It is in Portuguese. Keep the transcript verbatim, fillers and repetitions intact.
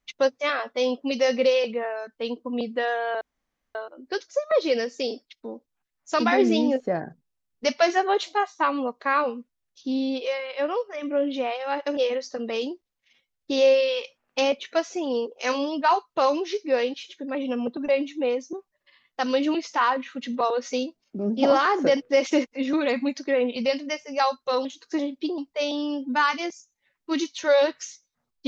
Tipo assim, ah, tem comida grega, tem comida. Tudo que você imagina, assim, tipo, são Que barzinhos. delícia! Depois eu vou te passar um local que eh, eu não lembro onde é, eu acho que é Pinheiros também, que é, é tipo assim, é um galpão gigante, tipo, imagina, muito grande mesmo, tamanho de um estádio de futebol, assim. E lá Nossa, dentro desse, juro, é muito grande. E dentro desse galpão de tudo que a gente tem várias food trucks